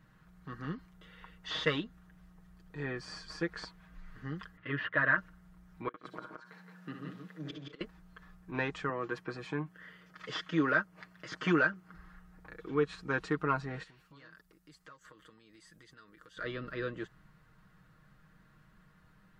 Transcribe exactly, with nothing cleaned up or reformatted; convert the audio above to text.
Mm-hmm. Sei is six. Mm-hmm. Euskara. Mm-hmm. Nature or disposition. Escuela. Escuela. Which the two pronunciations? Yeah, it's doubtful to me this this noun because I don't I don't use.